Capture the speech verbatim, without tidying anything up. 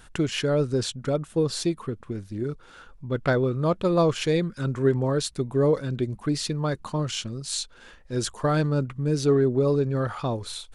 to share this dreadful secret with you, but I will not allow shame and remorse to grow and increase in my conscience, as crime and misery will in your house.